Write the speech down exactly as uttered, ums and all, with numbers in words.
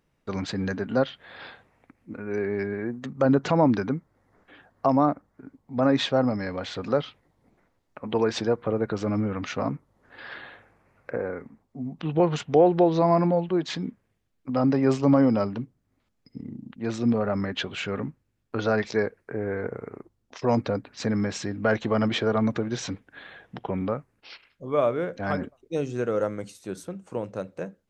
Bakalım seninle dediler. Ee, ben de tamam dedim. Ama bana iş vermemeye başladılar. Dolayısıyla para da kazanamıyorum şu an. Ee, bol, bol bol zamanım olduğu için ben de yazılıma yöneldim. Yazılım öğrenmeye çalışıyorum. Özellikle e, frontend senin mesleğin. Belki bana bir şeyler anlatabilirsin bu konuda. Abi abi hangi Yani teknolojileri öğrenmek istiyorsun frontend'de?